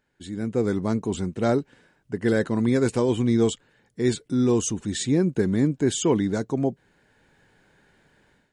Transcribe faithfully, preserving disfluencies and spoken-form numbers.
Presidenta del Banco Central, de que la economía de Estados Unidos es lo suficientemente sólida como